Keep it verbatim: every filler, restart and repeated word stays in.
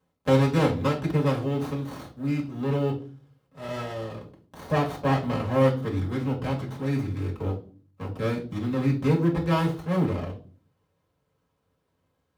And again, not because I hold some sweet little uh, soft spot in my heart for the original Patrick Swayze vehicle, okay? Even though he did rip a guy's throat out.